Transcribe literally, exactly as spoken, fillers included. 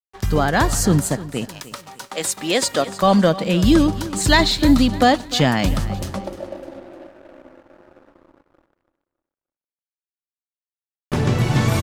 द्वारा सुन सकते हैं। S B S dot com dot A you slash Hindi पर जाएं।